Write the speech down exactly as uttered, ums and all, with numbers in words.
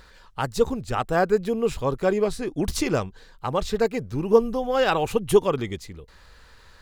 আজ যখন যাতায়াতের জন্য সরকারি বাসে উঠছিলাম, আমার সেটাকে দুর্গন্ধময় আর অসহ্যকর লেগেছিল।